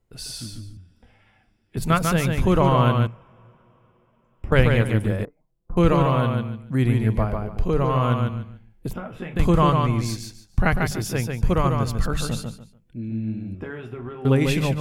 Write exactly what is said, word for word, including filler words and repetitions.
it's not, it's not saying, saying put on praying, praying every day, put, put on reading, reading your Bible, Bible put, put on, it's not saying put, put on these practices, saying put on this person. person. Mm. There is the relational